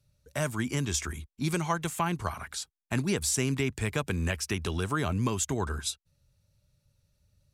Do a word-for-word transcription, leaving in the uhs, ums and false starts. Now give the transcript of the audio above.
Every industry, even hard-to-find products. And we have same-day pickup and next-day delivery on most orders.